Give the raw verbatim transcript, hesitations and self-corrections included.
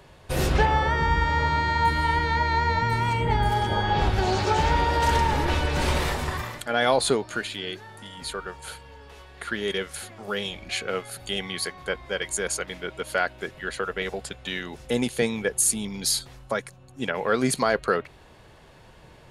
And I also appreciate the sort of creative range of game music that, that exists. I mean, the, the fact that you're sort of able to do anything that seems like, you know, or at least my approach,